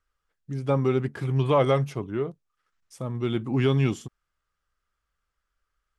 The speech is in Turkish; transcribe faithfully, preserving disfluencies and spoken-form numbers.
Birden böyle bir kırmızı alarm çalıyor. Sen böyle bir uyanıyorsun.